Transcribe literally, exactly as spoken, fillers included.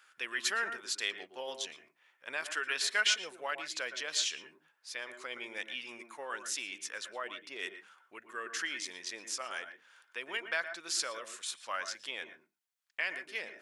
They return to the stable bulging, and after a discussion of Whitey's digestion, Sam claiming that eating the core and seeds, as Whitey did, would grow trees in his inside, they went back to the cellar for supplies again, and again.